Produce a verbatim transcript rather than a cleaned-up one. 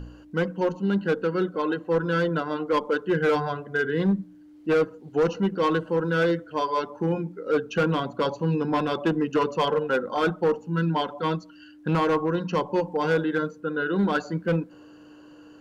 Մենք փորձում ենք հետևել Կալիֆոռնիայի նահանգապետի հրահանգներին եւ ոչ մի Կալիֆոռնիայի քաղաքում չեն անցկացվում նմանատիպ միջոցառումներ, այլ փորձում են մարդկանց հնարավորին չափով պահել իրենց տներում, այսինքն